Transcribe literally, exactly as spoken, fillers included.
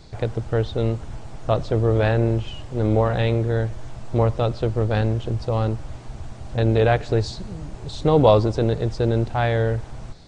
at the person, thoughts of revenge, and then more anger, more thoughts of revenge, and so on. And it actually s snowballs. It's an, it's an entire